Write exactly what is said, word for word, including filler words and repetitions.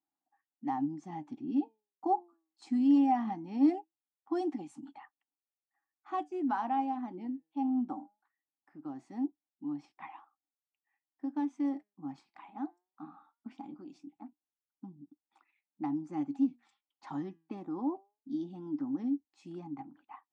남자들이 꼭 주의해야 하는 포인트가 있습니다. 하지 말아야 하는 행동. 그것은 무엇일까요? 그것은 무엇일까요? 어, 혹시 알고 계시나요? 음, 남자들이 절대로 이 행동을 주의한답니다.